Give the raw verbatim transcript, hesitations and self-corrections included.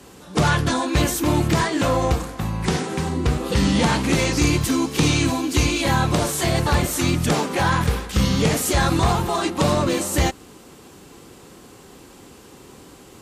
Guarda o mesmo calor e acredito que um dia você vai se tocar que esse amor foi por excesso.